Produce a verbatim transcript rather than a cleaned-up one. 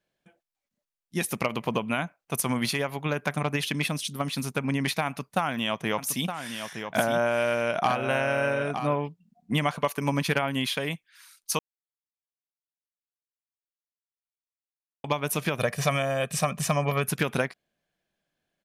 jest to prawdopodobne, to co mówicie. Ja w ogóle tak naprawdę jeszcze miesiąc czy dwa miesiące temu nie myślałem totalnie o tej opcji, totalnie o tej opcji. E, ale no, nie ma chyba w tym momencie realniejszej. Co obawy co Piotrek, te same, te same, te same obawy co Piotrek.